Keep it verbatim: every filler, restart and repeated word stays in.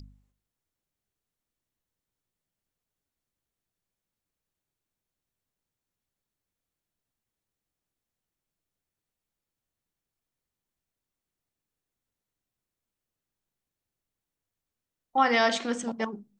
Olha, eu acho que você me deu.